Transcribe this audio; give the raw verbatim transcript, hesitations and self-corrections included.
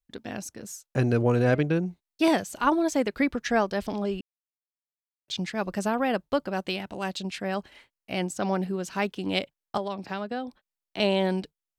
Damascus. And the one in Abingdon? Yes. I want to say the Creeper Trail definitely Appalachian Trail, because I read a book about the Appalachian Trail and someone who was hiking it a long time ago. And